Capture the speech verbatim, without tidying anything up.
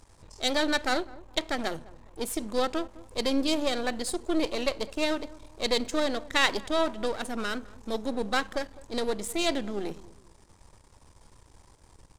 e ngal natal ƴettangal e sit goto eɗen jeehi hen ladde sukkunde e leɗɗe kewɗe eɗen coyno kaaƴe towde dow asaman mo gubu bakka ene wodi seedo duule